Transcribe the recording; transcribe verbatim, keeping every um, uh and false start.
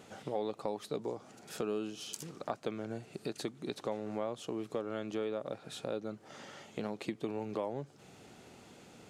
roller coaster, but for us at the minute it's a, it's going well, so we've got to enjoy that, like I said, and you know, keep the run going.